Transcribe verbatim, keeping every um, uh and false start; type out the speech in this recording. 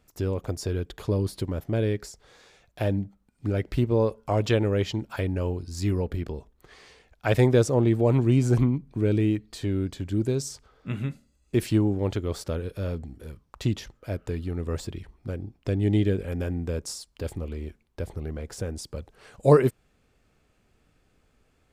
still considered close to mathematics. And like people, our generation, I know zero people. I think there's only one reason really to, to do this. Mm-hmm. If you want to go study, uh, teach at the university, then then you need it, and then that's definitely definitely makes sense. But or if